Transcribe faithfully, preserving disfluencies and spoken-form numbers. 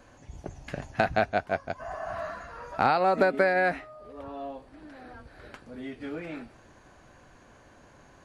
Halo Teteh. Hello. What are you doing?